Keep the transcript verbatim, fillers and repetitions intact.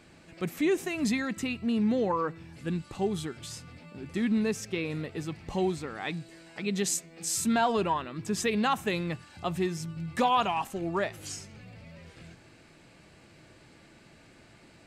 But few things irritate me more than posers. The dude in this game is a poser. I, I can just smell it on him, to say nothing of his god-awful riffs.